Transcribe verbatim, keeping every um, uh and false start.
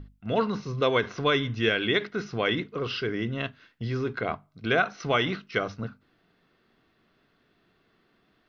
Можно создавать свои диалекты, свои расширения языка для своих частных